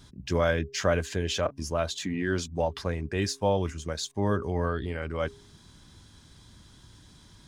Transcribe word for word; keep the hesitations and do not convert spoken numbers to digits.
do I try to finish out these last two years while playing baseball, which was my sport, or, you know, do I